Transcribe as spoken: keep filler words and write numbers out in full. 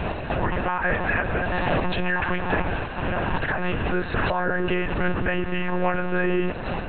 Connect this car engagement, maybe one of the